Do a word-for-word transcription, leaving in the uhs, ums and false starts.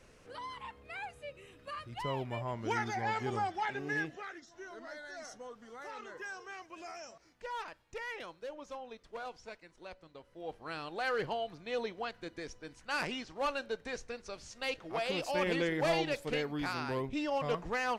Lord have mercy. My he told Muhammad he was going to get him. Why the mm-hmm. man body still that right man there? Ain't supposed to be laying there. Damn ambulance. God damn, there was only twelve seconds left in the fourth round. Larry Holmes nearly went the distance. Now he's running the distance of Snake Way on his Larry way Holmes to for King that reason, Kai. Bro. He on huh? the ground